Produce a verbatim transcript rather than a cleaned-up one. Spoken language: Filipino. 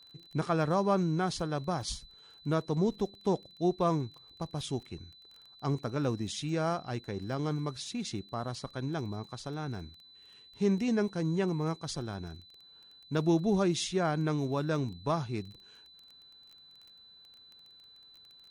nakalarawan na sa labas na tumutuktok upang papasukin. Ang taga-Laodicea ay kailangan magsisi para sa kanilang mga kasalanan. Hindi ng kanyang mga kasalanan. Nabubuhay siya ng walang bahid